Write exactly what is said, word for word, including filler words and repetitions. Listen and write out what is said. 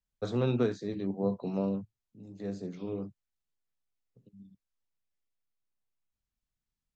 La semaine doit essayer de voir comment il gère ses jours.